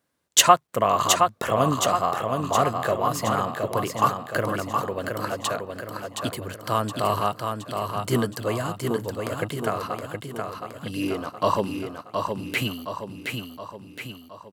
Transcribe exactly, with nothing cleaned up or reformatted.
छात्राः भ्रमञ्चः मार्गवासिनाम् उपरि आक्रमणं कुर्वन्तः च इति वृत्तान्ताः दिनद्वयात् पूर्वं प्रकटिताः, येन अहं भीतः